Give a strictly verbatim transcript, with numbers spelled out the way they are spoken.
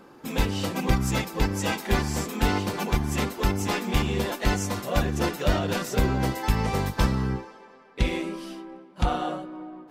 Mich Mutzi Putzi, küss mich Mutzi Putzi, mir ist heute gerade so.